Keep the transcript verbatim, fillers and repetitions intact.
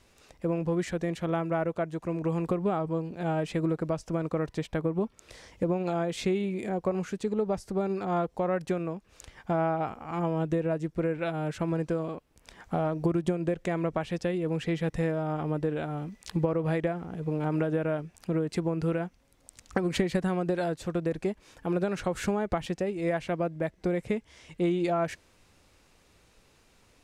এবং ভবিষ্যতে ইনশাআল্লাহ আমরা আরও কার্যক্রম গ্রহণ করব এবং সেগুলোকে বাস্তবায়ন করার চেষ্টা করব এবং সেই কর্মসূচিগুলো বাস্তবায়ন করার জন্য আমাদের রাজীবপুরের সম্মানিত গুরুজনদেরকে আমরা পাশে চাই এবং সেই সাথে আমাদের বড় ভাইরা এবং আমরা যারা রয়েছে বন্ধুরা এবং সেই সাথে আমাদের ছোটদেরকে আমরা যেন সবসময় পাশে চাই এই আশাবাদ ব্যক্ত রেখে এই